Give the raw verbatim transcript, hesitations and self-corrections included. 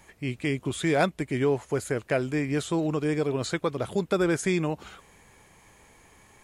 y que inclusive antes que yo fuese alcalde, y eso uno tiene que reconocer cuando la junta de vecinos